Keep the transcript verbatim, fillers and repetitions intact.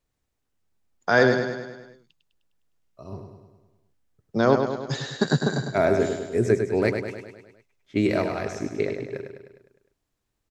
I Oh, nope. uh, is it is it Glick? G L I C K. I think that.